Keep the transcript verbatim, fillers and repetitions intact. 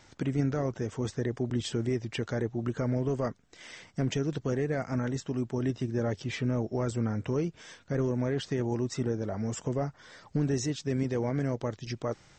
privind alte foste republici sovietice ca Republica Moldova. I-am cerut părerea analistului politic de la Chișinău, Oazun Antoi, care urmărește evoluțiile de la Moscova, unde zeci de mii de oameni au participat